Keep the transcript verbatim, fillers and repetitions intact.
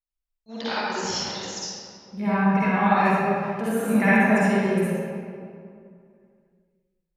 gut abgesichert ist. Ja, genau. Also, das ist 'n ganz, ganz wichtiges